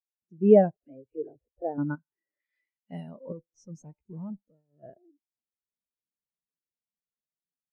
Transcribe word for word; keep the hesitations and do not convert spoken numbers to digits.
motiverat mig till att träna. Eh, och som sagt, jag har inte